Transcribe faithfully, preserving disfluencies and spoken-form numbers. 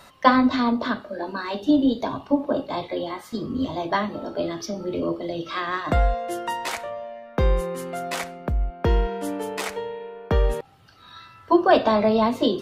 การทานผักผลไม้ที่ดีต่อผู้ป่วยไตระยะสี่มีอะไรบ้างเดี๋ยวเราไปรับชมวิดีโอกันเลยค่ะผู้ป่วยไตระยะสี่